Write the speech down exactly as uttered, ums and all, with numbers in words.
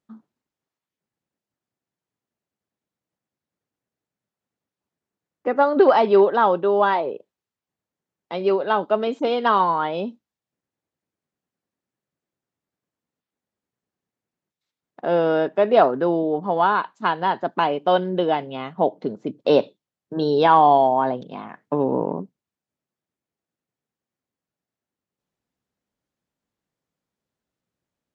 ก็ต้องดูอายุเราด้วย อายุเราก็ไม่ใช่น้อย เออ ก็เดี๋ยวดู เพราะว่าฉันน่ะจะไปต้นเดือนไง หกถึงสิบเอ็ด มียอ อะไรอย่างเงี้ย เออ